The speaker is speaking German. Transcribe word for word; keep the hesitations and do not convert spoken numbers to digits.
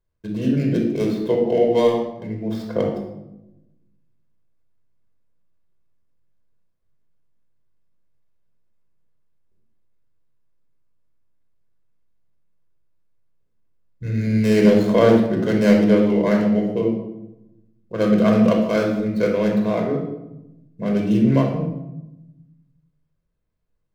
Berlin mit äh, Stopover in Muscat. Nee, das reicht. Wir können ja wieder so eine Woche oder mit An- und Abreise sind es ja neun Tage. Malediven machen.